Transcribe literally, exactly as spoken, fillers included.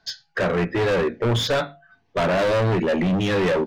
carretera de Poza, parada de la línea de